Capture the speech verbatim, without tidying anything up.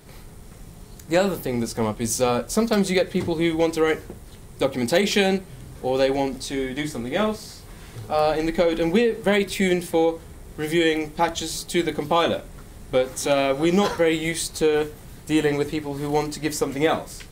The other thing that's come up is uh, sometimes you get people who want to write documentation or they want to do something else uh, in the code, and we're very tuned for reviewing patches to the compiler, but uh, we're not very used to dealing with people who want to give something else.